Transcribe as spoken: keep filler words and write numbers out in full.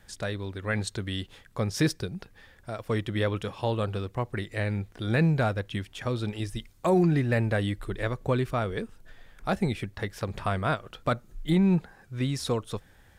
stable, the rents to be consistent, uh, for you to be able to hold on to the property, and the lender that you've chosen is the only lender you could ever qualify with, I think you should take some time out. But in these sorts of